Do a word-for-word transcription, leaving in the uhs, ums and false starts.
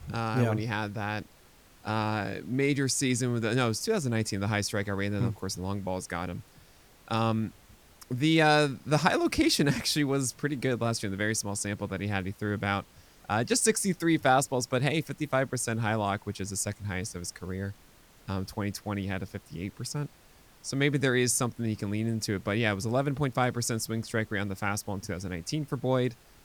uh, yeah. when he had that uh, major season with the, no, it was two thousand nineteen, the high strike rate, and then mm. of course the long balls got him. Um, the uh, the high location actually was pretty good last year in the very small sample that he had. He threw about uh, just sixty-three fastballs, but hey, fifty-five percent high lock, which is the second highest of his career. Um, twenty twenty had a fifty-eight percent. So maybe there is something that you can lean into it. But yeah, it was eleven point five percent swing strike rate on the fastball in two thousand nineteen for Boyd.